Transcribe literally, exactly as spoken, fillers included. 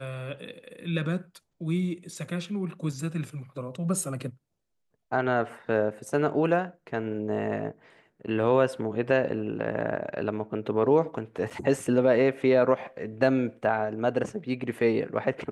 اللابات والسكاشن والكويزات اللي في المحاضرات وبس على كده. انا في في سنه اولى كان آه، اللي هو اسمه ايه ده ال- آه، لما كنت بروح كنت تحس اللي بقى ايه فيها روح الدم بتاع المدرسه بيجري فيا الواحد كان